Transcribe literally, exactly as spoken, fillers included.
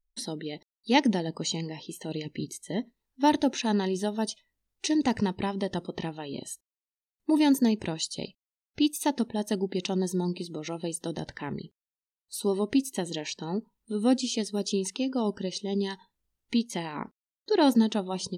sobie, jak daleko sięga historia pizzy, warto przeanalizować, czym tak naprawdę ta potrawa jest. Mówiąc najprościej, pizza to placek upieczony z mąki zbożowej z dodatkami. Słowo pizza zresztą wywodzi się z łacińskiego określenia pizzea, które oznacza właśnie